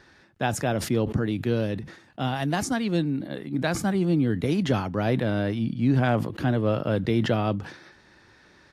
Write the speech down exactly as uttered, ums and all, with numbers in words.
That's got to feel pretty good. Uh, and that's not even uh, that's not even your day job, right? Uh, you, you have kind of a, a day job